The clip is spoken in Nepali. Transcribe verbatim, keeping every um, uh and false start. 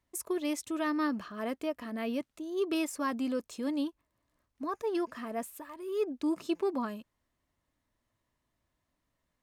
यसको रेस्टुराँमा भारतीय खाना यति बेस्वादिलो थियो नि, म त यो खाएर साह्रै दुखी पो भएँ।